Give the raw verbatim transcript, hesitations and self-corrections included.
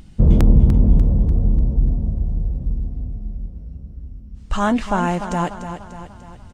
Pond five.